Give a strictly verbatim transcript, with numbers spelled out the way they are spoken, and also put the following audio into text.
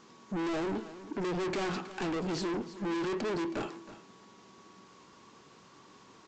Morne, le regard à l'horizon, ne répondait pas.